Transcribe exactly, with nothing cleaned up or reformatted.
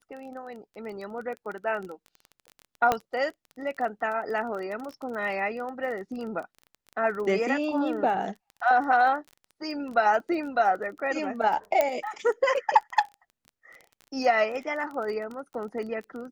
que vino ven, veníamos recordando. A usted le cantaba, la jodíamos con la de Ay Hombre de Simba. A Rubí de era Simba. Con... Ajá, Simba, Simba, ¿se acuerda? Simba, eh. Y a ella la jodíamos con Celia Cruz